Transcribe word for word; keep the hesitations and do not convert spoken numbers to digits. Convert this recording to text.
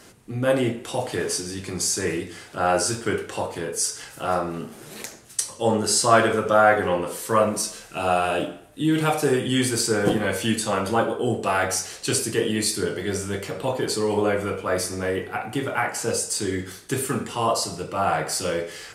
many pockets, as you can see, uh, zippered pockets um, on the side of the bag and on the front. Uh, you would have to use this uh, you know, a few times, like with all bags, just to get used to it, because the pockets are all over the place and they give access to different parts of the bag. So